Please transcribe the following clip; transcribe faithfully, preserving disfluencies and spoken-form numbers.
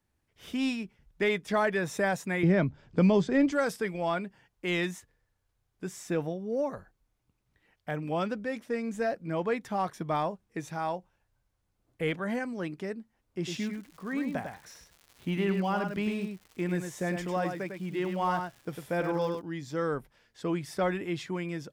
he they tried to assassinate him. The most interesting one is the Civil War. And one of the big things that nobody talks about is how Abraham Lincoln issued, issued greenbacks. greenbacks. He didn't, didn't want to be in a centralized bank. He didn't want the Federal Reserve. So he started issuing his